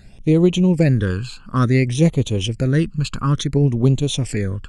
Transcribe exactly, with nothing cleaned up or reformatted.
The original vendors are the executors of the late Mister Archibald Winter Suffield.